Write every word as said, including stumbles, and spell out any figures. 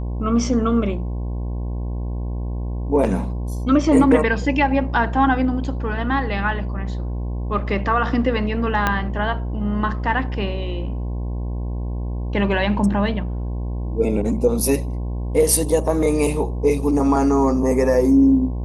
No me sé el nombre. Bueno, No me sé el nombre, pero entonces, sé que había, estaban habiendo muchos problemas legales con eso. Porque estaba la gente vendiendo las entradas más caras que, que lo que lo habían comprado ellos. bueno, entonces, eso ya también es, es una mano negra ahí